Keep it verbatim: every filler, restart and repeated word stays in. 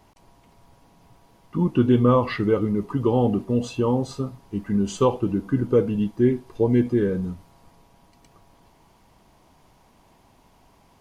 Toute démarche vers une plus grande conscience est une sorte de culpabilité prométhéenne.